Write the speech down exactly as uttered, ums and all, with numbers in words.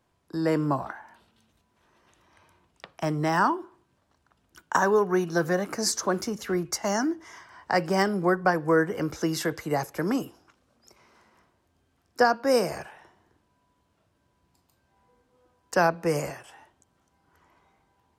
lemor. And now I will read Leviticus twenty-three ten, again word by word, and please repeat after me. Daber, daber.